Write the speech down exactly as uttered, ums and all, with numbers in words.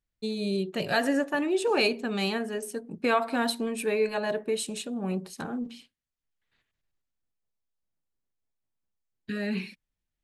E tem, às vezes até não enjoei também. Às vezes, eu- pior que eu acho que no enjoei a galera pechincha muito, sabe? É.